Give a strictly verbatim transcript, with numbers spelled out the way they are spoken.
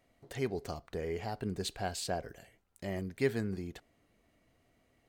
Tabletop Day happened this past Saturday, and given the